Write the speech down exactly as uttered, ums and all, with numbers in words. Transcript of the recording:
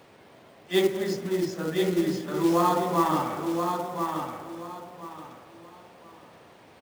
એકવીસમી સદીની શરૂઆતમાં શરૂઆતમાં